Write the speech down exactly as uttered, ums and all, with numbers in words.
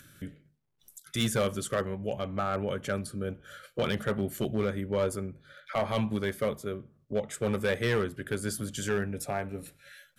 detail of describing what a man, what a gentleman, what an incredible footballer he was, and how humble they felt to watch one of their heroes, because this was just during the times of